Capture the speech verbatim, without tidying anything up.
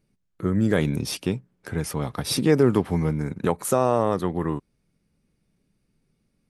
의미가 있는 시계? 그래서 약간 시계들도 보면은 역사적으로